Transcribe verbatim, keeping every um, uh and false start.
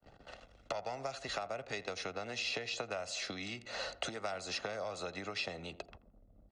بابام وقتی خبر پیدا شدن شش تا دستشویی توی ورزشگاه آزادی رو شنید